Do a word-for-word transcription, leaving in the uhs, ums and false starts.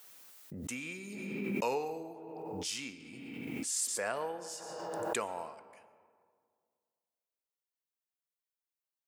D O G spells dog.